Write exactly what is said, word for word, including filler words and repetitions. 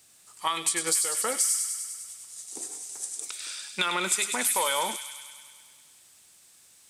onto the surface. Now I'm going to take my foil